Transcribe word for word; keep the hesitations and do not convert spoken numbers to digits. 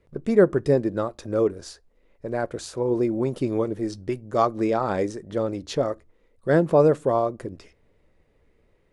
But Peter pretended not to notice, and after slowly winking one of his big goggly eyes at Johnny Chuck, Grandfather Frog continued.